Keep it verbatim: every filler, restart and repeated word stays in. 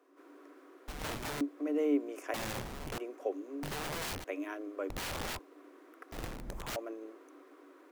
ไม่ได้มีใครจริงผมแต่งงานบ่อยพอมัน